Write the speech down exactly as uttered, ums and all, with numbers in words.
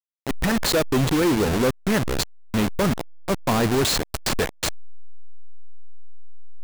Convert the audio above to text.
and packs up into a roll of canvas in a bundle of five or six sticks.